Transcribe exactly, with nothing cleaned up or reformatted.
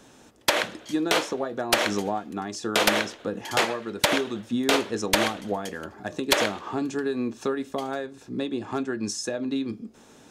You'll notice the white balance is a lot nicer on this, but however the field of view is a lot wider. I think it's a one hundred thirty-five, maybe one hundred seventy